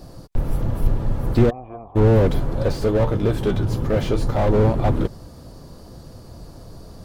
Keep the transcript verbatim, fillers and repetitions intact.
The engines roared as the rocket lifted its precious cargo up.